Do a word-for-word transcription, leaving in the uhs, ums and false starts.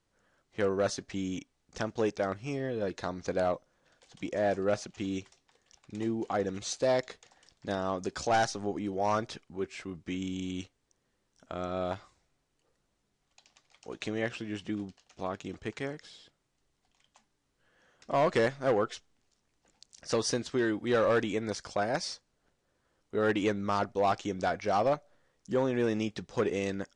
We have a recipe template down here that I commented out. So we add recipe, new item stack. Now the class of what we want, which would be, uh, what, can we actually just do blocky and pickaxe? Oh, okay, that works. So since we're we are already in this class, we're already in mod blockium dot java. You only really need to put in